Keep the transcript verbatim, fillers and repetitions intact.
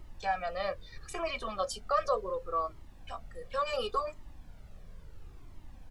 있게 하면은 학생들이 좀 더 직관적으로 그런 평, 그 평행이동